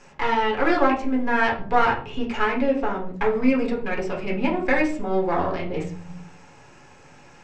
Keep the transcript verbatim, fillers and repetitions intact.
and I really liked him in that, but he kind of, um, I really took notice of him. He had a very small role in this